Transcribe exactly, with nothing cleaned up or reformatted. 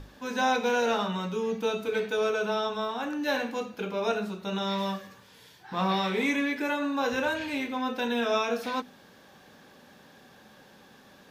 उजागर रामदूत अतुलित बलधामा अंजन पुत्र पवन सुत नामा महावीर विक्रम बजरंगी कुमत निवार समत